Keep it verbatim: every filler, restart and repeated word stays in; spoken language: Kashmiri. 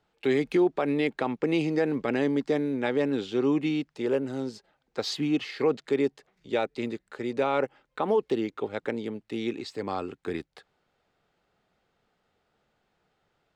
تُہۍ ہیٚکِو پننہِ کمپنی ہٕنٛدٮ۪ن بنٲومٕتٮ۪ن نوٮ۪ن ضروٗری تیٖلن ہٕنٛز تصویٖر شرٛود کٔرتھ، یا تِہنٛدِ خٔریٖدار کمو طریقو ہٮ۪کن یِم تیٖل استعمال کٔرتھ۔